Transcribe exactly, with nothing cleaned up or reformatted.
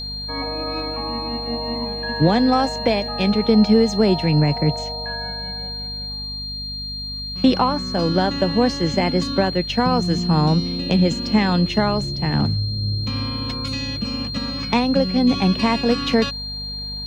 One lost bet entered into his wagering records. He also loved the horses at his brother Charles's home in his town, Charlestown. Anglican and Catholic church